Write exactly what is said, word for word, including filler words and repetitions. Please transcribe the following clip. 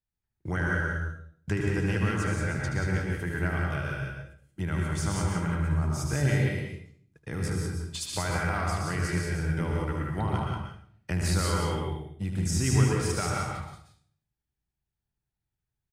where they, the neighborhoods guys got together and figured out that, you know, for someone coming in from out of state, it was just buy the house, raise it, and build whatever you want. And so you can see where they stopped.